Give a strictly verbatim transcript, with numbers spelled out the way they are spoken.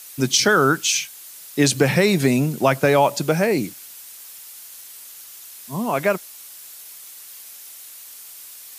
the church is behaving like they ought to behave. Oh, I got to.